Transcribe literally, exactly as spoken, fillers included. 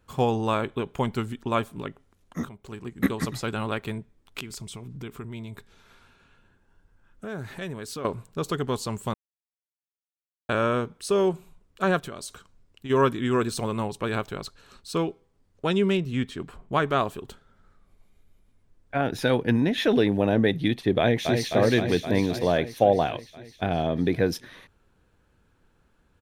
whole life, point of view, life like completely goes upside down, like, and gives some sort of different meaning. Uh, anyway, so let's talk about some fun. Uh, so I have to ask. You already you already saw the notes, but you have to ask. So when you made YouTube, why Battlefield? Uh, so initially, when I made YouTube, I actually started with things like Fallout, um, because